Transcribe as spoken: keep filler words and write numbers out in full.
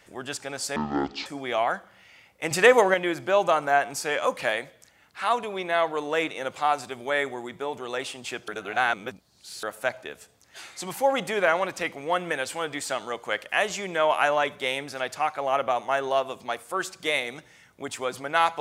We're just going to say that's who we are. And today what we're going to do is build on that and say, okay, how do we now relate in a positive way where we build relationships that are effective? So before we do that, I want to take one minute. I just want to do something real quick. As you know, I like games, and I talk a lot about my love of my first game, which was Monopoly.